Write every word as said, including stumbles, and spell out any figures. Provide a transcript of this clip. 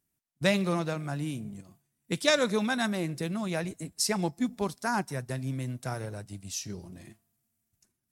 vengono dal maligno. È chiaro che umanamente noi siamo più portati ad alimentare la divisione.